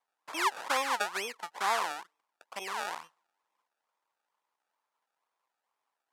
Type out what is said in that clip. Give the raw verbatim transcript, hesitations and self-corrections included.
Please follow the way to Flowers, Canara.